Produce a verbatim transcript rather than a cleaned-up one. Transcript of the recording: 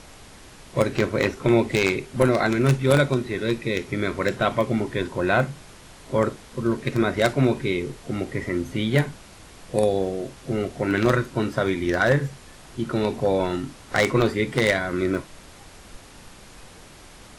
Porque es como que, bueno, al menos yo la considero de que mi mejor etapa como que escolar, por, por lo que se me hacía como que, como que sencilla, o como con menos responsabilidades, y como con, ahí conocí que a mis